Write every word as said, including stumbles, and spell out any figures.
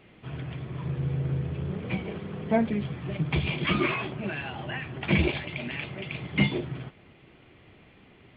Panties. Well, that was